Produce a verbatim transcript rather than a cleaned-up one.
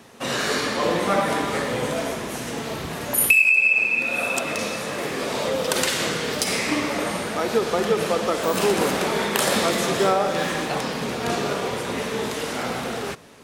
Пойдет, пойдет, Спартак, попробуем от себя.